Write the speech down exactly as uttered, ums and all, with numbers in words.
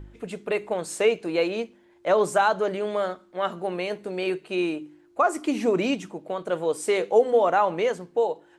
tipo de preconceito, e aí é usado ali uma, um argumento meio que quase que jurídico contra você, ou moral mesmo. Pô,